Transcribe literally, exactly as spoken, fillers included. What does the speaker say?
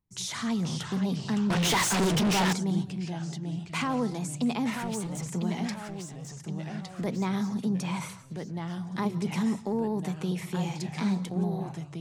child when they unjustly condemned me, powerless in every sense of the word. But now in death, I've become all that they feared and more.